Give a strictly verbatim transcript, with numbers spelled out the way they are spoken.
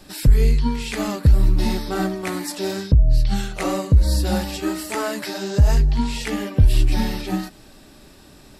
Freak show, come meet my monsters. Oh, such a fine collection of strangers.